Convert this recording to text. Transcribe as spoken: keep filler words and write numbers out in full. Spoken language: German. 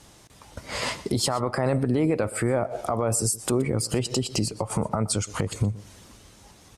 Ich habe keine Belege dafür, aber es ist durchaus richtig, dies offen anzusprechen.